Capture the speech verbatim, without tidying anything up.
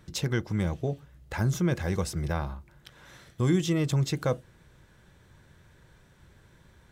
책을 구매하고 단숨에 다 읽었습니다. 노유진의 정치값